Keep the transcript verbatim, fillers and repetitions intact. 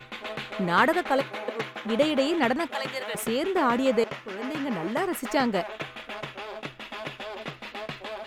நாடக கலை இடையிடையே நடன கலைஞர்கள் சேர்ந்து ஆடியதை குழந்தைங்க நல்லா ரசிச்சாங்க.